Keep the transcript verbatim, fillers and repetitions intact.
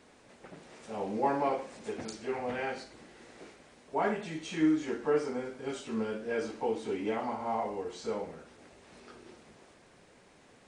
Now, warm up that this gentleman asked, why did you choose your present instrument as opposed to a Yamaha or a Selmer?